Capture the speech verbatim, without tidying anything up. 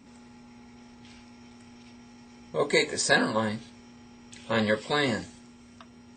Locate the center line on your plan.